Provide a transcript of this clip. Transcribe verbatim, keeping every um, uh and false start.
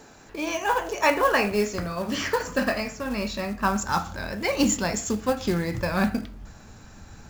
You know, I don't like this, you know, because the explanation comes after. Then it's like super curated one.